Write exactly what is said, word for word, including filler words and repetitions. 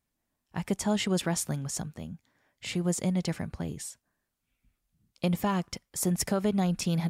I could tell she was wrestling with something. She was in a different place. In fact, since COVID nineteen had